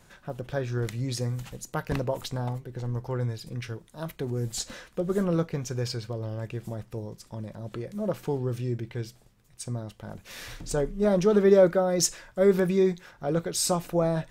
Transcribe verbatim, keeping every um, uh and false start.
had the pleasure of using. It's back in the box now because I'm recording this intro afterwards, but we're going to look into this as well and I'll give my thoughts on it, albeit not a full review because it's a mouse pad. So yeah, enjoy the video guys. Overview, I look at software,